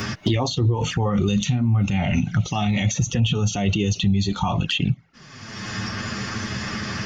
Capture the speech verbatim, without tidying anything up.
He also wrote for Le Temps Moderne, applying existentialist ideas to musicology.